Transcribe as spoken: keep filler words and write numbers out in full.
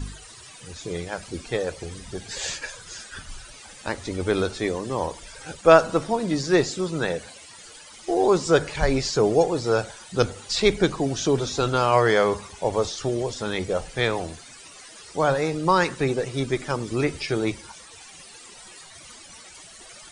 So you have to be careful with acting ability or not. But the point is this, wasn't it? What was the case, or what was the, the typical sort of scenario of a Schwarzenegger film? Well, it might be that he becomes literally